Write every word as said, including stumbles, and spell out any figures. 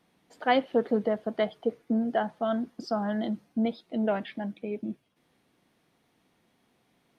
Drei Viertel der Verdächtigten davon sollen nicht in Deutschland leben.